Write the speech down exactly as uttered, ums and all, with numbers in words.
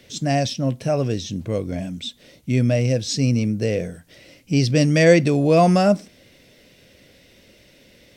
national television programs. You may have seen him there. He's been married to Wilma